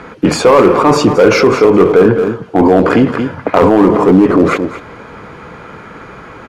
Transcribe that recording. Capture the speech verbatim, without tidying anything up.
Il sera le principal chauffeur d'Opel en Grand Prix avant le premier conflit.